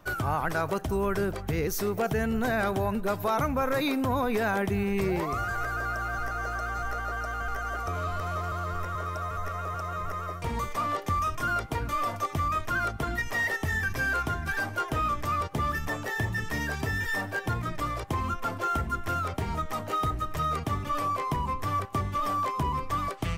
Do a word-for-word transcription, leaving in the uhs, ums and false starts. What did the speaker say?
ஆணவத்தோடு பேசுவதென்ன உங்க பரம்பரை நோயாடி.